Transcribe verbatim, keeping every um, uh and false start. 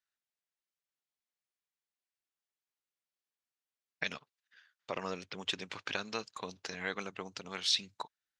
Bueno, para no tenerte mucho tiempo esperando, continuaré con la pregunta número cinco.